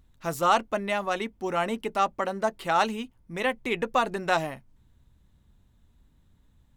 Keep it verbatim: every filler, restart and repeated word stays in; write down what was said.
ਹਜ਼ਾਰ ਪੰਨਿਆਂ ਵਾਲੀ ਪੁਰਾਣੀ ਕਿਤਾਬ ਪੜ੍ਹਨ ਦਾ ਖਿਆਲ ਹੀ ਮੇਰਾ ਢਿੱਡ ਭਰ ਦਿੰਦਾ ਹੈ।